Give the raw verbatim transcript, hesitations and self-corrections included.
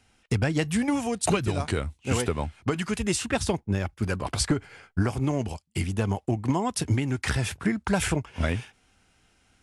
Eh ben, il y a du nouveau de ce côté-là. Quoi donc, justement? Ouais. Bah, du côté des super centenaires, tout d'abord, parce que leur nombre, évidemment, augmente, mais ne crève plus le plafond. Oui.